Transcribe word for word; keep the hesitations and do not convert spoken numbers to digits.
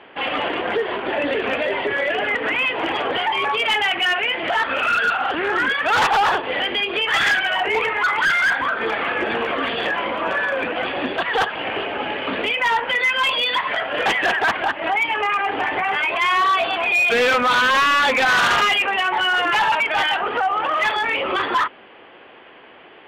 gira la cabeza! ¡Se te gira la cabeza! ¡Mira, se le va a girar! ¡Pero maga!